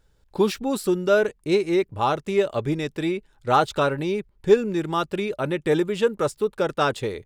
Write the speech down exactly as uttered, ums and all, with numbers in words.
ખુશ્બુ સુંદર એ એક ભારતીય અભિનેત્રી, રાજકારણી, ફિલ્મ નિર્માત્રી અને ટેલિવિઝન પ્રસ્તુતકર્તા છે.